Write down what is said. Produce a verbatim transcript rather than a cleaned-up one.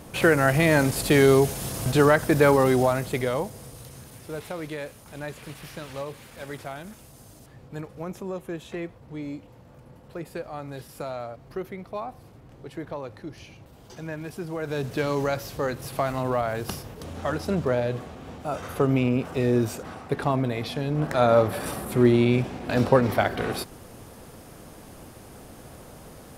in our hands to direct the dough where we want it to go. So that's how we get a nice consistent loaf every time. And then once the loaf is shaped, we place it on this uh, proofing cloth, which we call a couche. And then this is where the dough rests for its final rise. Artisan bread, uh, for me, is the combination of three important factors.